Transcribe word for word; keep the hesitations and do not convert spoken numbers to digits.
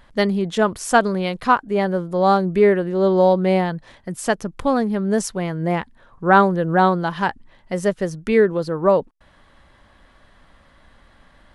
Then he jumped suddenly and caught the end of the long beard of the little old man, and set to pulling him this way and that, round and round the hut, as if his beard was a rope.